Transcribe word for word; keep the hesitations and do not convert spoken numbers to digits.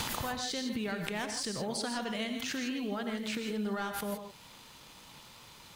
question, be our guest, and also have an entry, one entry in the raffle